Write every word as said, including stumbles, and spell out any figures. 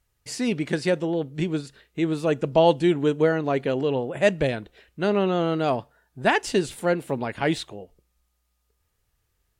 See, because he had the little, he was, he was like the bald dude with wearing like a little headband. No, no, no, no, no. That's his friend from like high school.